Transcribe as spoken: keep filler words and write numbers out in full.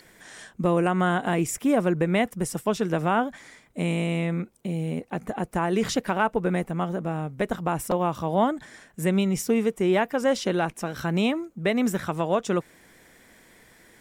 בעולם העסקי, אבל באמת, בסופו של דבר, התהליך שקרה פה באמת, אמרת, בטח בעשור האחרון, זה מין ניסוי וטעייה כזה של הצרכנים, בין אם זה חברות שלא